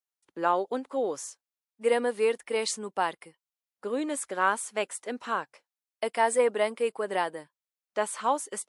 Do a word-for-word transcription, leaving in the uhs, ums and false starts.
blau und groß. Grama verde cresce no parque. Grünes Gras wächst im Park. A casa é branca e quadrada. Das Haus ist